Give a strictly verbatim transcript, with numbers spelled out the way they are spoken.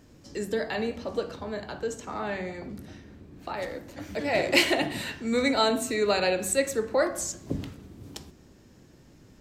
Is there any public comment at this time? Fired. Okay. Moving on to line item six, reports.